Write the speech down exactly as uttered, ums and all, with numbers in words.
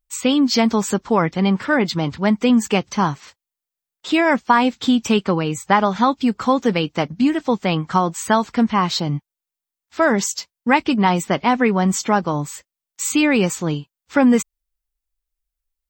same gentle support and encouragement when things get tough. Here are five key takeaways that'll help you cultivate that beautiful thing called self-compassion. First, recognize that everyone struggles. Seriously, from the